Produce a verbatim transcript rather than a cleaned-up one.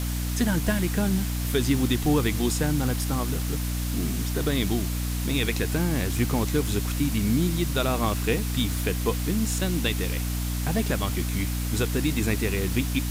Tu sais, dans le temps, à l'école, là, vous faisiez vos dépôts avec vos scènes dans la petite enveloppe. Hum, c'était bien beau. Mais avec le temps, ce vieux compte-là vous a coûté des milliers de dollars en frais, puis vous ne faites pas une scène d'intérêt. Avec la banque Q, vous obtenez des intérêts élevés et